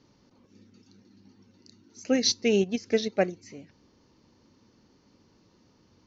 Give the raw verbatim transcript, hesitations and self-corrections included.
слышь ты иди скажи полиции